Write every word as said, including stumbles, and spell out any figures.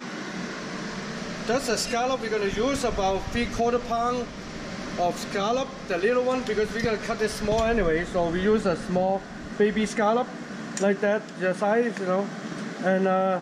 That's a scallop. We're going to use about three quarter pound of scallop, the little one, because we're going to cut it small anyway. So we use a small baby scallop like that, the size, you know, and uh,